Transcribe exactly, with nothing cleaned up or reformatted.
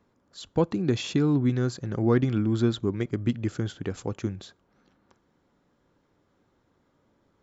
Spotting the shale winners and avoiding the losers will make a big difference to their fortunes.